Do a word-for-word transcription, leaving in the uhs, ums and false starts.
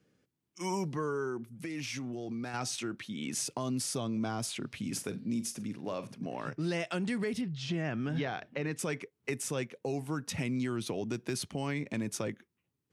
uber visual masterpiece, unsung masterpiece that needs to be loved more. Le underrated gem. Yeah, and it's like it's like over ten years old at this point, and it's like